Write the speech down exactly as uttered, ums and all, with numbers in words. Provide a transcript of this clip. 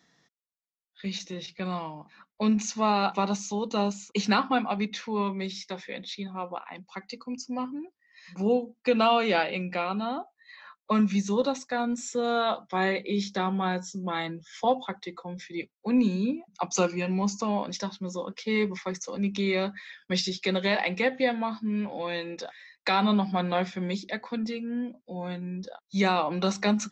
Richtig, genau. Und zwar war das so, dass ich nach meinem Abitur mich dafür entschieden habe, ein Praktikum zu machen. Wo genau? Ja, in Ghana. Und wieso das Ganze? Weil ich damals mein Vorpraktikum für die Uni absolvieren musste und ich dachte mir so: „Okay, bevor ich zur Uni gehe, möchte ich generell ein Gap Year machen und Ghana noch mal neu für mich erkundigen.“ Und ja, um das Ganze